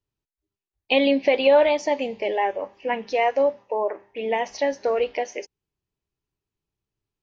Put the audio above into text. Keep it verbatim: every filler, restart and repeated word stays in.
El inferior es adintelado, flanqueado por pilastras dóricas estriadas.